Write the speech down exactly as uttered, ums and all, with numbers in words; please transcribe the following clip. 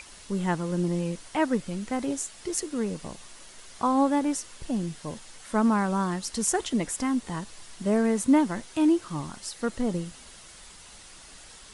We have eliminated everything that is disagreeable, all that is painful, from our lives to such an extent that there is never any cause for pity.